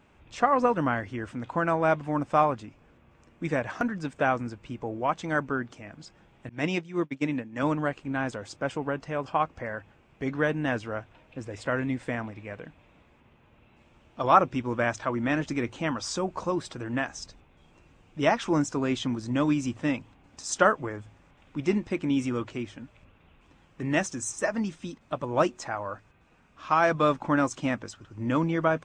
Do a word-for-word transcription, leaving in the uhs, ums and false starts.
Charles Eldermeyer here from the Cornell Lab of Ornithology. We've had hundreds of thousands of people watching our bird cams, and many of you are beginning to know and recognize our special red-tailed hawk pair, Big Red and Ezra, as they start a new family together. A lot of people have asked how we managed to get a camera so close to their nest. The actual installation was no easy thing. To start with, we didn't pick an easy location. The nest is seventy feet up a light tower, high above Cornell's campus with no nearby